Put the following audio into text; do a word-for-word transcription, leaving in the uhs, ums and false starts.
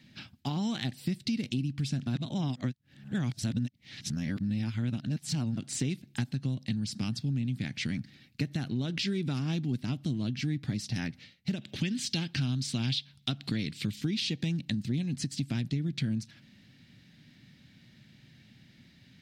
All at fifty to eighty percent by the law or you're off seven. It's safe, ethical, and responsible manufacturing. Get that luxury vibe without the luxury price tag. Hit up quince.com slash upgrade for free shipping and three sixty-five day returns.